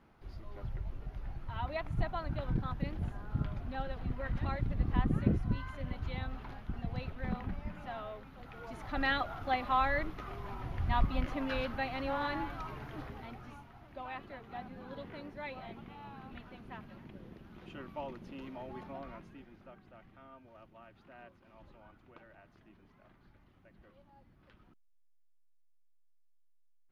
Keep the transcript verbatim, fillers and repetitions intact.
Uh, we have to step on the field with confidence. Know that we worked hard for the past six weeks in the gym, in the weight room. So just come out, play hard, not be intimidated by anyone, and just go after it. We got to do the little things right and make things happen. Be sure to follow the team all week long on Stevens Ducks dot com. We'll have live stats and also on Twitter at Stevens Ducks. Thanks, Coach.